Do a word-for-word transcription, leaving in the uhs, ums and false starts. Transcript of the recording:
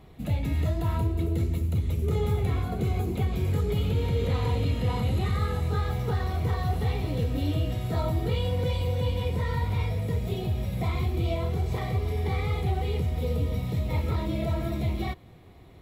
เป็นพลังเมื่อเรารวมกันตรงนี้รายรายยาฟักฟ้าเผาไฟอย่างนี้ส่งวิ่งวิ่งวิ่งให้เธอเห็นสักทีแสงเดียวของฉันแม้จะริบหรี่แต่คราวนี้เรารวมกัน